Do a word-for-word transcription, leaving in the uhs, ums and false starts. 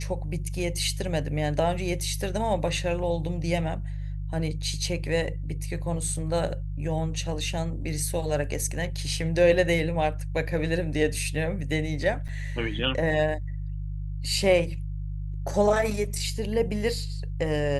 çok bitki yetiştirmedim. Yani daha önce yetiştirdim ama başarılı oldum diyemem. Hani çiçek ve bitki konusunda yoğun çalışan birisi olarak eskiden, ki şimdi öyle değilim, artık bakabilirim diye düşünüyorum. Bir deneyeceğim. Tabii canım. Ee, şey kolay yetiştirilebilir